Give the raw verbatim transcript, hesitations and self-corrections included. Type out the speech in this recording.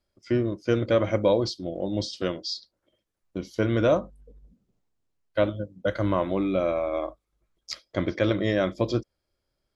في فيلم كده بحبه قوي اسمه Almost Famous. الفيلم ده كان ده كان معمول، آه، كان بيتكلم ايه يعني فترة